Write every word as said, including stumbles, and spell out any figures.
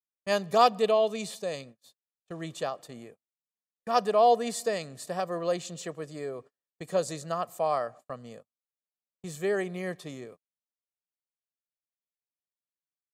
Man, God did all these things to reach out to you. God did all these things to have a relationship with you because He's not far from you. He's very near to you.